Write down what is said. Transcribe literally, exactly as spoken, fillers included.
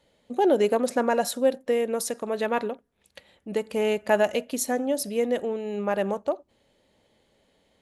bueno, digamos la mala suerte, no sé cómo llamarlo, de que cada X años viene un maremoto